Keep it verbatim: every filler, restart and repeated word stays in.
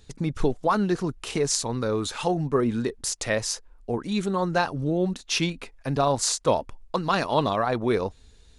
Let me put one little kiss on those Holmbury lips, Tess, or even on that warmed cheek, and I'll stop. On my honour I will.